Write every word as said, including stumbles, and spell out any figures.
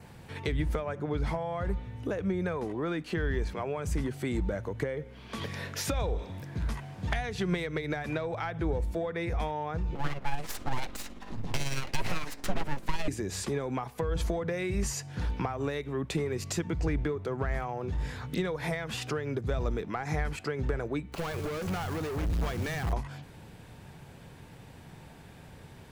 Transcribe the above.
If you felt like it was hard, let me know. Really curious. I want to see your feedback, okay? So, as you may or may not know, I do a four-day on, one-night squats. And I have two different phases. You know, my first four days, my leg routine is typically built around, you know, hamstring development. My hamstring been a weak point. Well, it's not really a weak point now.